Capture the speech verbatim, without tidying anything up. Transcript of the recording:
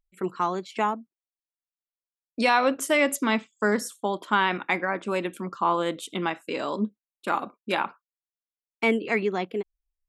from college job? Yeah, I would say it's my first full-time. I graduated from college in my field job. Yeah. And are you liking it?